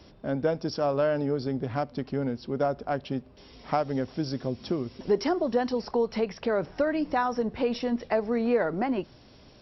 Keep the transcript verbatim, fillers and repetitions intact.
and dentists are learning using the haptic units without actually having a physical tooth. The Temple Dental School takes care of thirty thousand patients every year. Many